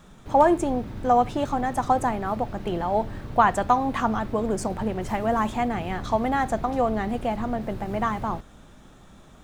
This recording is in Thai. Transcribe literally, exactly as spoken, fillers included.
เพราะว่าจริงๆเราว่าพี่เขาน่าจะเข้าใจนะปกติแล้วกว่าจะต้องทำอาร์ตเวิร์กหรือส่งผลิตมันใช้เวลาแค่ไหนอ่ะเขาไม่น่าจะต้องโยนงานให้แกถ้ามันเป็นไปไม่ได้เปล่า